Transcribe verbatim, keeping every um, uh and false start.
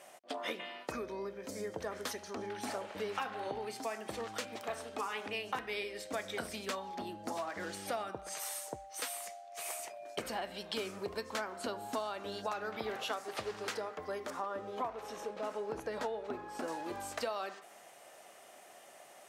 Hey, good living fear, diamond six or something. I will always find them sort of creepypasta with my name. I made this bunch of the only water sons. It's a heavy game with the ground so funny. Water beer choppers with the duckling honey. Promises and bubbles they holding, so it's done.